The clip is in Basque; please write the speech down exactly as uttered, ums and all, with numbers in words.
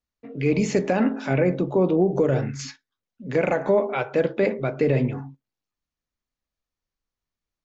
Gerizetan jarraituko dugu gorantz, gerrako aterpe bateraino.